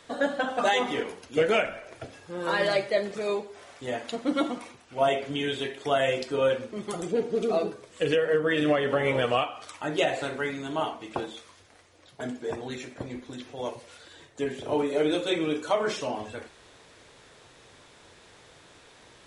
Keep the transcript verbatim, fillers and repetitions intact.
Thank you. They're good. Um, I like them too. Yeah. Like, music, play, good. Is there a reason why you're bringing them up? Uh, yes, I'm bringing them up because, and, and Alicia, can you please pull up? There's always, I mean, the thing with cover songs.